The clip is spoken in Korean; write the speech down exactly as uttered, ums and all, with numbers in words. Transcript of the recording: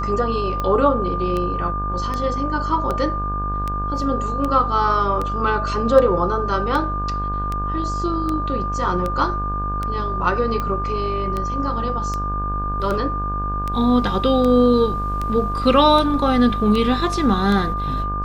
굉장히 어려운 일이라고 사실 생각하거든? 하지만 누군가가 정말 간절히 원한다면 할 수도 있지 않을까? 그냥 막연히 그렇게는 생각을 해봤어. 너는? 어, 나도 뭐 그런 거에는 동의를 하지만